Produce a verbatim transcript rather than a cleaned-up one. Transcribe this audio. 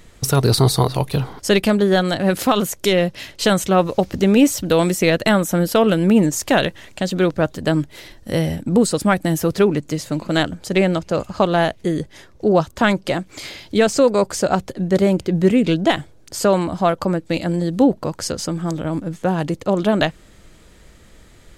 och sådana saker. Så det kan bli en, en falsk eh, känsla av optimism då om vi ser att ensamhushållen minskar. Kanske beror på att den eh, bostadsmarknaden är så otroligt dysfunktionell. Så det är något att hålla i åtanke. Jag såg också att Bengt Brylde som har kommit med en ny bok också som handlar om värdigt åldrande.